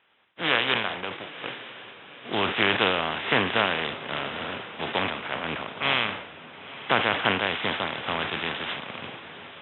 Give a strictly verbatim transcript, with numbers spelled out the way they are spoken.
越来越难的部分。我觉得啊，现在呃，我光讲台湾好了，嗯，大家看待线上演唱会这件事情。